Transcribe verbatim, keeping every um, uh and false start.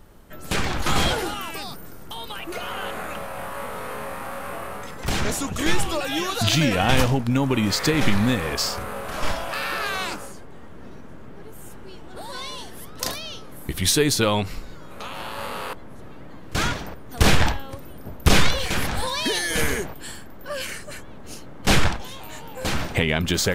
Gee, I hope nobody is taping this. If you say so. Hey, I'm just